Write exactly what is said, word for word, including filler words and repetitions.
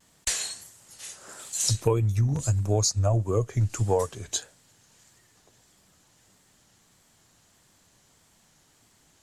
The boy knew and was now working toward it.